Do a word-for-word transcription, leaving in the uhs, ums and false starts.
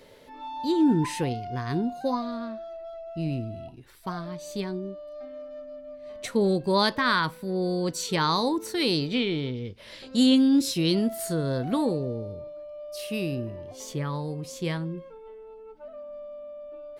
映水兰花雨发香。楚国大夫憔悴日，应寻此路去潇湘。